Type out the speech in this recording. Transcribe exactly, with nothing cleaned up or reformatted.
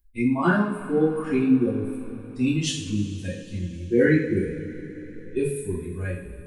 A mild, full cream loaf of Danish blue that can be very good if fully ripened.